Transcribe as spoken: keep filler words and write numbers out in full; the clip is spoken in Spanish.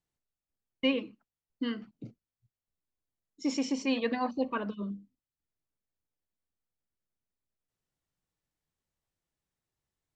Sí. Mm. Sí, sí, sí, sí, yo tengo que hacer para todo.